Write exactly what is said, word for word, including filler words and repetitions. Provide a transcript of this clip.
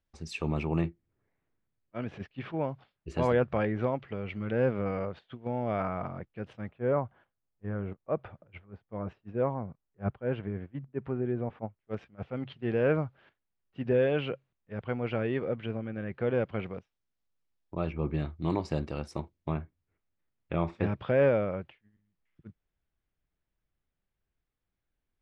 C'est sur ma journée. Ah, mais c'est ce qu'il faut, hein. Et ça, Moi, c'est regarde, par exemple, euh, je me lève euh, souvent à quatre cinq heures et euh, je- hop, je vais au sport à six heures et après, je vais vite déposer les enfants. Tu vois, c'est ma femme qui les lève, petit-déj, et après, moi, j'arrive, hop, je les emmène à l'école et après, je bosse. ouais, je vois bien. Non, non, c'est intéressant. Ouais. Et en Et fait, après, euh, tu